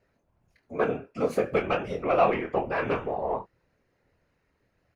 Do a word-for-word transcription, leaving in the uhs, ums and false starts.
มันรู้สึกเหมือนมันเห็นว่าเราอยู่ตรงนั้นนะหมอ